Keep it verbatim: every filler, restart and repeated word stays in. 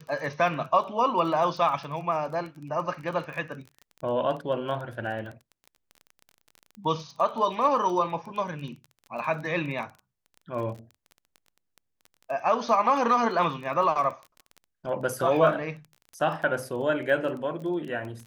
استنى، اطول ولا اوسع؟ عشان هما ده اللي قصدك الجدل في الحته دي. هو اطول نهر في العالم. بص، اطول نهر هو المفروض نهر النيل على حد علمي يعني. اه اوسع نهر نهر الامازون، يعني ده اللي اعرفه. هو بس صح هو ولا ايه؟ صح، بس هو الجدل برضو يعني